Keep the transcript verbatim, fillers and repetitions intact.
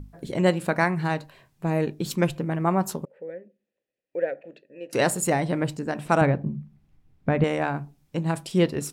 Ich ändere die Vergangenheit, weil ich möchte meine Mama zurückholen. Oder gut, nee, zuerst ist ja eigentlich, er möchte seinen Vater retten, weil der ja inhaftiert ist